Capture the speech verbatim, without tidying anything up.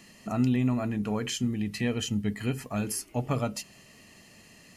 Anlehnung an den deutschen militärischen Begriff als operative